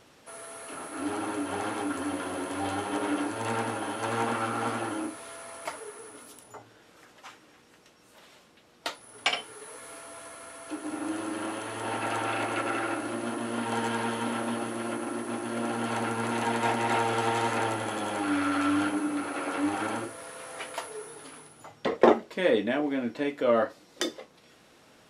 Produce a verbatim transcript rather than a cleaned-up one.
Okay, now we're going to take our